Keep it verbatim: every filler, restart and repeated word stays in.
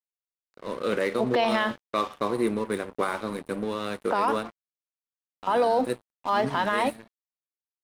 Ở ở đấy có Ok mua ha. có có cái gì mua về làm quà không, thì tớ mua chỗ đấy Có. luôn. Có À, luôn. thế Thôi thoải mái. thế